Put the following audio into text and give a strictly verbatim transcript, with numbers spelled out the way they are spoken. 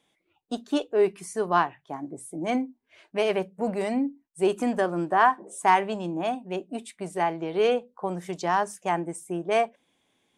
İki öyküsü var kendisinin ve evet bugün Zeytin Dalı'nda Servinine ve Üç Güzelleri konuşacağız kendisiyle.